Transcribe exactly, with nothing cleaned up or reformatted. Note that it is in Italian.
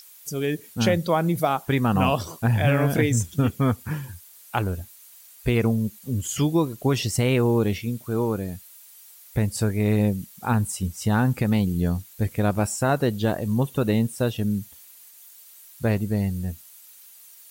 che cento ah, anni fa prima no, no erano freschi. Allora, per un, un sugo che cuoce sei ore, cinque ore, penso che anzi sia anche meglio, perché la passata è già è molto densa, c'è... beh dipende,